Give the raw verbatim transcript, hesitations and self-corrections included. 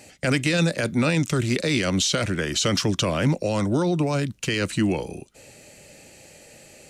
and again at nine thirty a m Saturday Central Time on Worldwide K F U O.